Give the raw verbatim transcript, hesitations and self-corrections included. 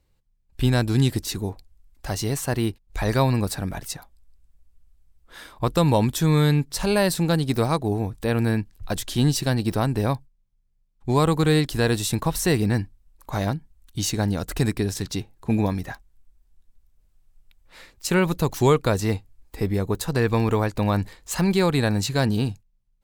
비나 눈이 그치고 다시 햇살이 밝아오는 것처럼 말이죠. 어떤 멈춤은 찰나의 순간이기도 하고 때로는 아주 긴 시간이기도 한데요. 우아로그를 기다려주신 컵스에게는 과연 이 시간이 어떻게 느껴졌을지 궁금합니다. 칠월부터 구월까지 데뷔하고 첫 앨범으로 활동한 삼 개월이라는 시간이